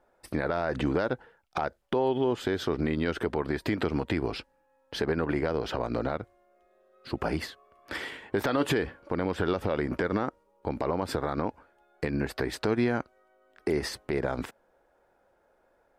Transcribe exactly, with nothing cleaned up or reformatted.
destinará a ayudar a todos esos niños que por distintos motivos se ven obligados a abandonar su país. Esta noche ponemos el lazo a la linterna con Paloma Serrano en nuestra historia Esperanza.